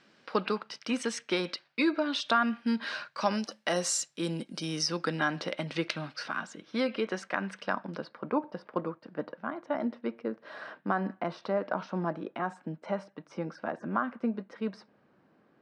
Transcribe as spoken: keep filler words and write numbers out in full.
Produkt dieses Gate überstanden, kommt es in die sogenannte Entwicklungsphase. Hier geht es ganz klar um das Produkt. Das Produkt wird weiterentwickelt. Man erstellt auch schon mal die ersten Test- bzw. Marketingbetriebs